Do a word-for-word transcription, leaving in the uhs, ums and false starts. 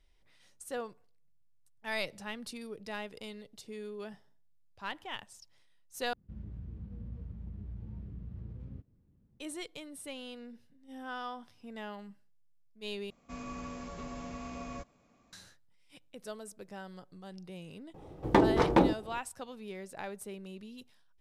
So, all right, time to dive into podcast. So, is it insane? No, you know, maybe. It's almost become mundane. But, you know, the last couple of years, I would say maybe